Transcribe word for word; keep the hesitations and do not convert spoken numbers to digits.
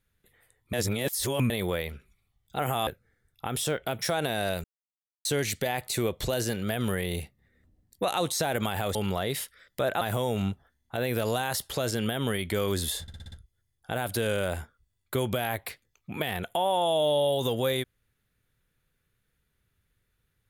messing it to him anyway. I don't know how. I'm sur- I'm trying to surge back to a pleasant memory. Well, outside of my house home life, but at my home, I think the last pleasant memory goes. I'd have to go back, man, all the way.